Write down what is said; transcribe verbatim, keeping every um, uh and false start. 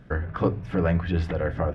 for, for languages that are farther